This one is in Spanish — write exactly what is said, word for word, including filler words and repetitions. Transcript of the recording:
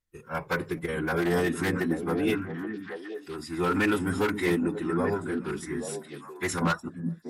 aparte que a la vereda del frente les va bien, entonces, o al menos mejor que lo que le va a Boca, entonces pesa más.